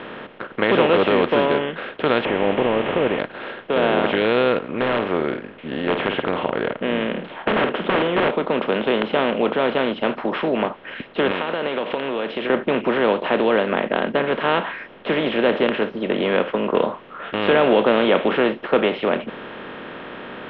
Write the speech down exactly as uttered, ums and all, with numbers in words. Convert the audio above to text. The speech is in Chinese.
每首歌都有自己的对的曲风，不同的特点。对，我觉得那样子也确实更好一点。嗯，那制作音乐会更纯粹。你像我知道，像以前朴树嘛，就是他的那个风格，其实并不是有太多人买单，但是他就是一直在坚持自己的音乐风格。虽然我可能也不是特别喜欢听。